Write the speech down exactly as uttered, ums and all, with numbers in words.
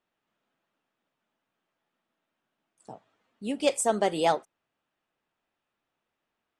So you get somebody else.